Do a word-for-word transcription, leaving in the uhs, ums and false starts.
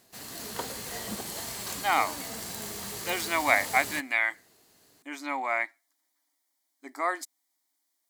No. There's no way. I've been there. There's no way. The guards